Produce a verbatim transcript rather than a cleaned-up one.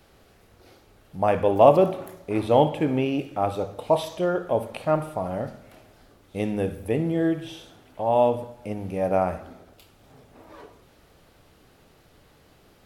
My beloved is unto me as a cluster of camphire in the vineyards of En-gedi.